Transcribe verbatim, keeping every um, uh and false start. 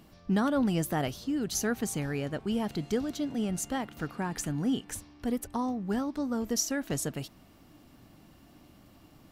Not only is that a huge surface area that we have to diligently inspect for cracks and leaks, but it's all well below the surface of a